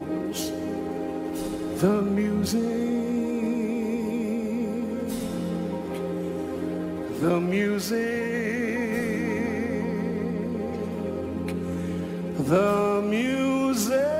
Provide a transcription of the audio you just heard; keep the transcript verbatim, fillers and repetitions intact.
The music, the music, the music.